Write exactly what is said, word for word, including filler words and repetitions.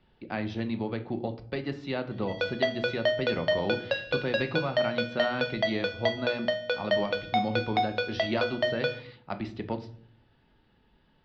Aj ženy vo veku od päťdesiat do sedemdesiatpäť rokov. Toto je veková hranica, keď je vhodné, alebo až by sme mohli povedať žiaduce, aby ste pod...